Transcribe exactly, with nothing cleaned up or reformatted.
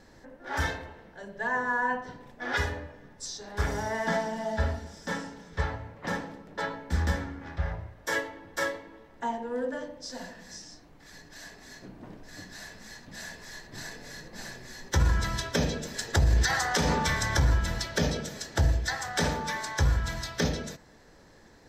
that chest. Ever that chest.